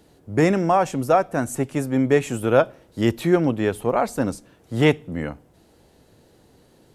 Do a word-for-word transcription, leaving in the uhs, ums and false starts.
Benim maaşım zaten sekiz bin beş yüz lira, yetiyor mu diye sorarsanız yetmiyor.